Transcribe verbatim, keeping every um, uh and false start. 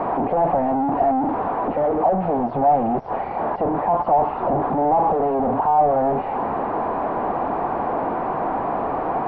clever and, and very obvious ways to cut off the monopoly, the power